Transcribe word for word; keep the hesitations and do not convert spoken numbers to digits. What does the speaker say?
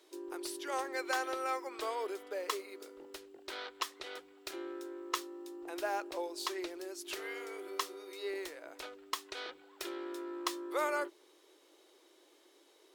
I'm stronger than a locomotive, baby, and that old saying is true, yeah. But I